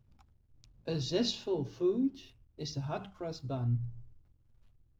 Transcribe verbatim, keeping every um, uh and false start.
A zestful food is the hot cross bun.